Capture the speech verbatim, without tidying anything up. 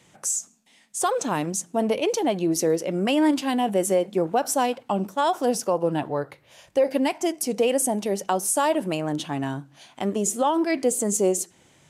Sometimes, when the internet users in mainland China visit your website on Cloudflare's global network, they're connected to data centers outside of mainland China, and these longer distances